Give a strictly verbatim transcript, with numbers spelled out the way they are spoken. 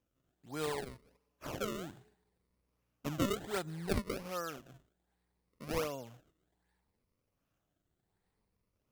will hold. And those who have never heard will